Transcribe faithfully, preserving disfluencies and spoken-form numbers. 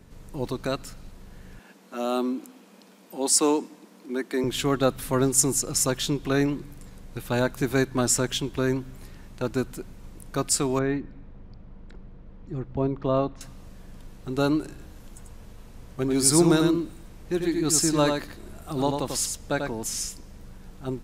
AutoCAD. Um, also making sure that, for instance, a section plane, if I activate my section plane, that it cuts away your point cloud, and then when you zoom in, here you, you see like a lot of speckles, and